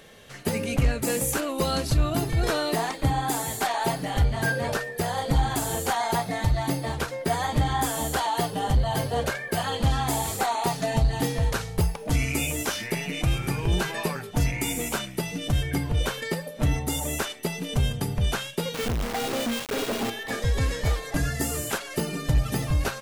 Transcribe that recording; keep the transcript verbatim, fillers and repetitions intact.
دقيقة بس واشوفها. لا لا لا لا لا لا